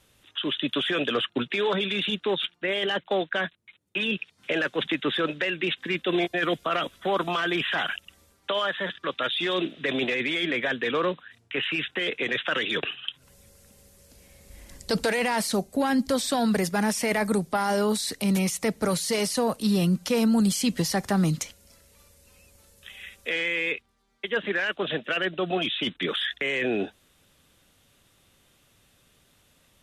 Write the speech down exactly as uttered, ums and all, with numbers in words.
sustitución de los cultivos ilícitos de la coca y en la constitución del distrito minero para formalizar toda esa explotación de minería ilegal del oro que existe en esta región. Doctor Erazo, ¿cuántos hombres van a ser agrupados en este proceso y en qué municipio exactamente? Eh, ellos se irán a concentrar en dos municipios, en